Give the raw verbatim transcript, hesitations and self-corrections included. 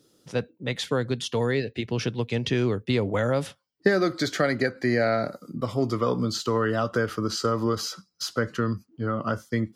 that makes for a good story that people should look into or be aware of? Yeah, look, just trying to get the uh, the whole development story out there for the serverless spectrum. You know, I think